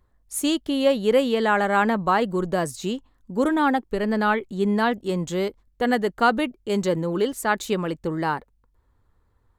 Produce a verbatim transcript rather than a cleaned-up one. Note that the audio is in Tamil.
சீக்கிய இறையியலாளரான பாய் குர்தாஸ்ஜி, குரு நானக் பிறந்த நாள் இந்நாள் என்று தனது 'கபிட்' என்ற நூலில் சாட்சியமளித்துள்ளார்.